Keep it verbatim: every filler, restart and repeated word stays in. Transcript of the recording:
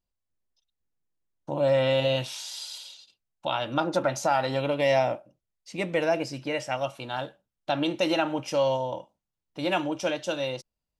Pues, pues me ha hecho pensar, ¿eh? Yo creo que ah, sí que es verdad que si quieres algo al final, también te llena mucho, te llena mucho el hecho de